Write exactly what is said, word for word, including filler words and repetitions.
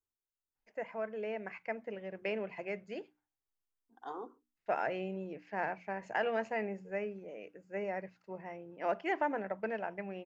حوار اللي هي محكمة الغربان والحاجات دي. اه. ف يعني ف... فاسأله مثلا ازاي ازاي عرفتوها يعني، او اكيد أنا فاهمة ان ربنا اللي علمه يعني،